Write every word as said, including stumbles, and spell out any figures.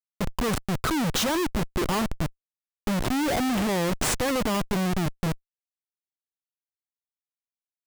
Of course we could jump at the offer, and he and her started off immediately.